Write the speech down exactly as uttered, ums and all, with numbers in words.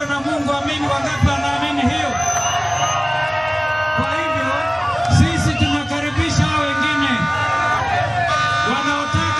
na Mungu, amini. Wangapi wanaamini hiyo? Kwa hivyo sisi tunakaribisha wengine wanaotaka